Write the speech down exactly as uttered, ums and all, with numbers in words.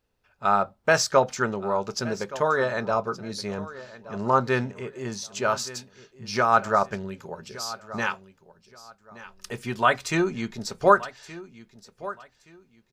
Uh, best sculpture in the world. It's in the Victoria and Albert Museum in London. It is just jaw-droppingly gorgeous. Now, if you'd like to, you can support.